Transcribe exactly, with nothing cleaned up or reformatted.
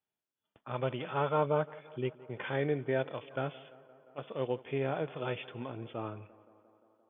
Aber die Arawak legten keinen Wert auf das, was Europäer als Reichtum ansahen.